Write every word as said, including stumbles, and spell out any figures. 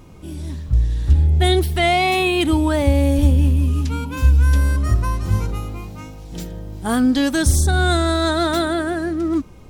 Then fade away under the sun.